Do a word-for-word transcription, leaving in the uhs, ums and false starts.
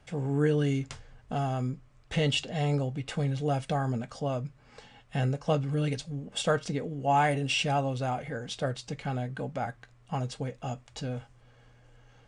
a really um, pinched angle between his left arm and the club. And the club really gets starts to get wide and shallows out here. It starts to kind of go back on its way up to